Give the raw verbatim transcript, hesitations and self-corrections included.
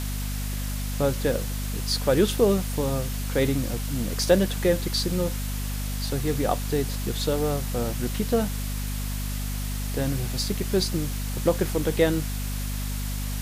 but uh, it's quite useful for creating a, an extended two game tick signal. So here we update the observer uh, repeater, then we have a sticky piston, the block in front again,